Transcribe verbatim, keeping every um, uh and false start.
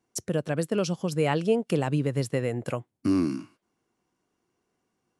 pero a través de los ojos de alguien que la vive desde dentro. Mm.